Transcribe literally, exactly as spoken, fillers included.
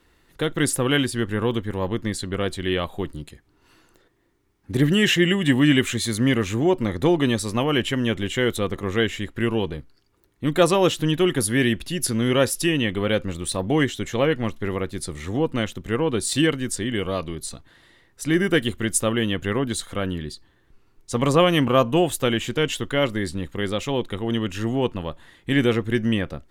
Как представляли себе природу первобытные собиратели и охотники? Древнейшие люди, выделившись из мира животных, долго не осознавали, чем не отличаются от окружающей их природы. Им казалось, что не только звери и птицы, но и растения говорят между собой, что человек может превратиться в животное, что природа сердится или радуется. Следы таких представлений о природе сохранились. С образованием родов стали считать, что каждый из них произошел от какого-нибудь животного или даже предмета.